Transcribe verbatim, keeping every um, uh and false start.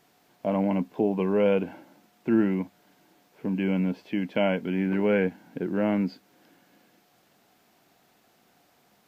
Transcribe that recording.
I don't want to pull the red through from doing this too tight, but either way, it runs